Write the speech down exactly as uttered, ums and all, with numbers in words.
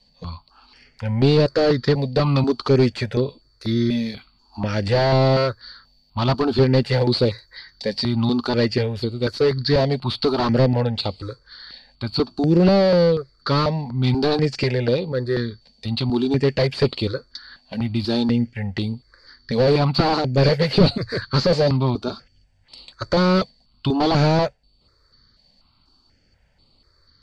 मी आता इथे मुद्दाम नमूद करू इच्छितो की माझ्या मला पण फिरण्याची हौस आहे, त्याची नोंद करायची हौस आहे. तर त्याचं एक जे आम्ही पुस्तक रामराम म्हणून छापलं, त्याचं पूर्ण काम मेंढरानीच केलेलं आहे. म्हणजे त्यांच्या मुलीने ते टाईप सेट केलं आणि डिझायनिंग, प्रिंटिंग. तेव्हाही आमचा बऱ्यापैकी असाच अनुभव होता. आता तुम्हाला हा